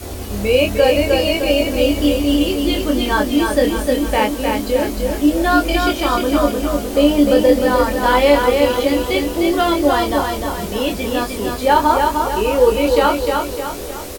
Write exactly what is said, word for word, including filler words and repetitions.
मैं कदे कदे मेद नहीं की जे बुनियादी सर्विसिंग पैकेज इन्ना किश शामिल हो तेल बदलना टायर रोटेशन ते पूरा मुआयना मैं जिन्ना सोचा हा ए ओदे शा